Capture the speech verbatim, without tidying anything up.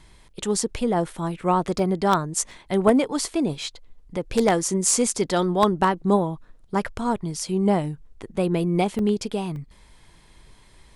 It was a pillow fight rather than a dance, and when it was finished, the pillows insisted on one bag more, like partners who know that they may never meet again.